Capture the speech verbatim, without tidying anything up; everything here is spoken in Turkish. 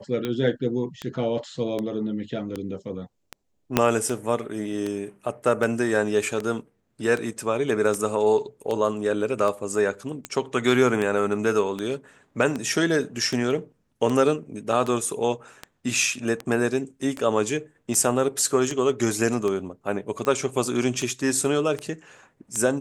özellikle bu işte kahvaltı salonlarında, mekanlarında falan. Maalesef var. Ee, hatta ben de yani yaşadığım yer itibariyle biraz daha o olan yerlere daha fazla yakınım. Çok da görüyorum yani önümde de oluyor. Ben şöyle düşünüyorum. Onların daha doğrusu o işletmelerin ilk amacı insanları psikolojik olarak gözlerini doyurmak. Hani o kadar çok fazla ürün çeşitliliği sunuyorlar ki